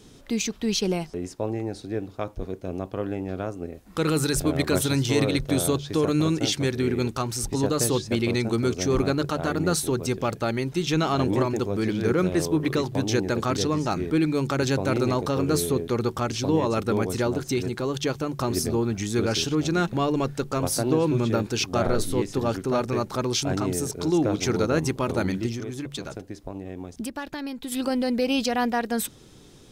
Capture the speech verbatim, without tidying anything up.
түйшіктүү иш эле. Исполнение судебных актов это направления разные. Кыргыз Республикасынын жергиликтүү сотторунун ишмердүүлүгүн камсыз кылууда сот бийлигинин көмөкчү органы катарында сот департаменти жана анын курамдык бөлүмдөрү республикалык бюджеттен каржыланган. Бөлүнгөн каражаттардын алкагында сотторду каржылоо, аларды материалдык техникалык жактан камсыздоону жүзөгө ашыруу жана маалыматтык камсыздоо, мындан тышкары соттук актылардын аткарылышын камсыз кылуу учурда да департаментте жүргүзүлүп жатат. Департамент түзүлгөндөн бери жарандардын